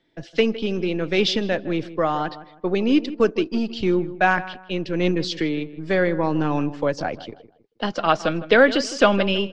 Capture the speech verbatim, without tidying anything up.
thinking, the innovation that we've brought, but we need to put the E Q back into an industry very well known for its I Q. That's awesome. There are just so many